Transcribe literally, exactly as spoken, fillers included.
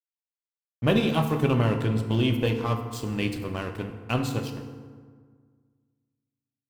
Many African Americans believe they have some Native American ancestry.